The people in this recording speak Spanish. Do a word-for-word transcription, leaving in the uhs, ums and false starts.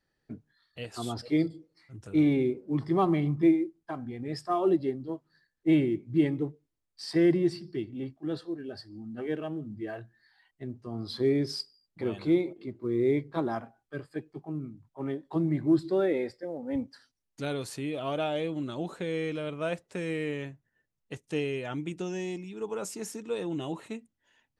Eso. Además que eh, últimamente también he estado leyendo, eh, viendo series y películas sobre la Segunda Guerra Mundial, entonces creo bueno. que, que puede calar perfecto con, con, el, con mi gusto de este momento. Claro, sí, ahora es un auge, la verdad, este, este ámbito de libro, por así decirlo, es un auge.